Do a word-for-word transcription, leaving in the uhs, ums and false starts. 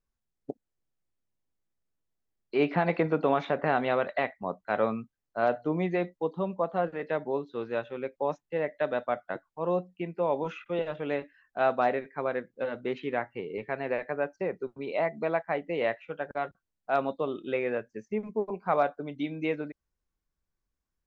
এইখানে কিন্তু তোমার সাথে আমি আবার একমত, কারণ আহ, তুমি যে প্রথম কথা যেটা বলছো যে আসলে কষ্টের একটা ব্যাপারটা, খরচ কিন্তু অবশ্যই আসলে আহ, বাইরের খাবারের আহ, বেশি রাখে। এখানে দেখা যাচ্ছে তুমি এক বেলা খাইতে একশো টাকার আহ, মতো লেগে যাচ্ছে। সিম্পল খাবার, তুমি ডিম দিয়ে যদি